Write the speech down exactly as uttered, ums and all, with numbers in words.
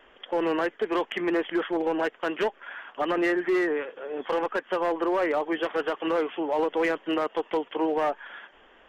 онун айтты, бирок ким менен сүйлөшүп болгонун айткан жок. Анан элди провокацияга алдырбай, ак үй жакка жакындай ушул ала тоо аянтында топтолуп турууга